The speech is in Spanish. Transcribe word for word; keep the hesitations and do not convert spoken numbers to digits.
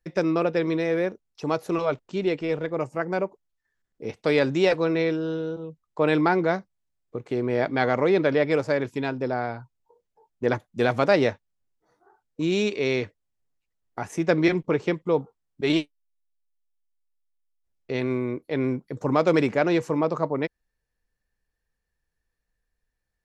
no la terminé de ver. Shumatsu no Valkyria, que es Record of Ragnarok. Estoy al día con el, con el manga, porque me, me agarró y en realidad quiero saber el final de, la, de, la, de las batallas. Y eh, así también, por ejemplo, veía en, en, en formato americano y en formato japonés